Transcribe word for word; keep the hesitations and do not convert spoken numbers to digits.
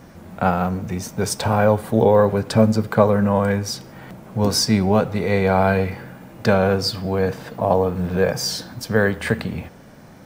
um, these, this tile floor with tons of color noise. We'll see what the A I does with all of this. It's very tricky.